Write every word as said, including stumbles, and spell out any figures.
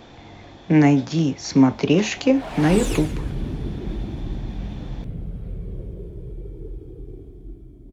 найди смотрешки на ютуб